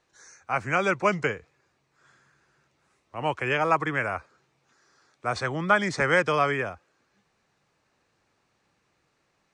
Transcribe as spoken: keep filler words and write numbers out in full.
Al final del puente. Vamos, que llega en la primera. La segunda ni se ve todavía.